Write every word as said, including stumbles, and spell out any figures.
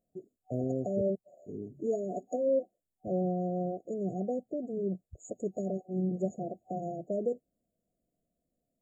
Oh, uh, ya atau uh, ini ada tuh di sekitaran Jakarta, atau ada